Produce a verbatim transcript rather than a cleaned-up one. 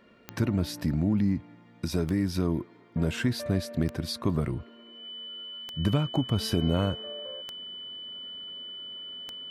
trmasti muli zavezal na šestnajstmetrsko vrv. Dva kupa sena